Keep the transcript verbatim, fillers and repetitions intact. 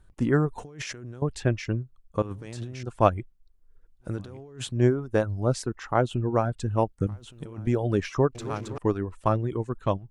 The Iroquois showed no intention of abandoning the fight, and the Delawares knew that unless their tribesmen arrived to help them, it would be only a short time before they were finally overcome